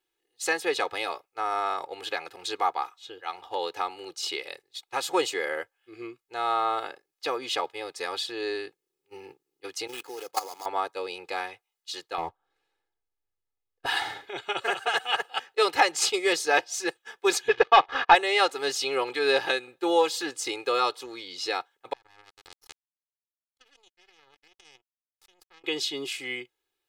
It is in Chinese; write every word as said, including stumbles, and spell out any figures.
三岁小朋友，那我们是两个同志爸爸，是，然后他目前他是混血儿，嗯哼，那教育小朋友只要是嗯有经历过的爸爸妈妈都应该知道，用叹气乐实在是不知道还能要怎么形容，就是很多事情都要注意一下，跟心虚。